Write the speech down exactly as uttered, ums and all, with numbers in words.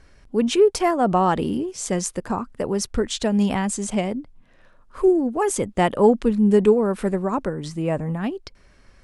"Would you tell a body," says the cock that was perched on the ass's head, "who was it that opened the door for the robbers the other night?"